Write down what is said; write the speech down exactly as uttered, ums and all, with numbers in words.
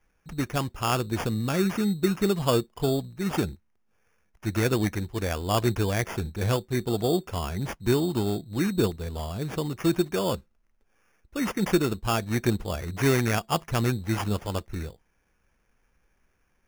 to become part of this amazing beacon of hope called Vision. Together we can put our love into action to help people of all kinds build or rebuild their lives on the truth of God. Please consider the part you can play during our upcoming Vision-a-thon appeal.